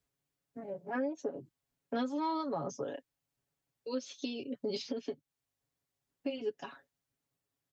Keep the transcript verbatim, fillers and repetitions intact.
うん、何それ。謎のなのそれ。公式クイズか。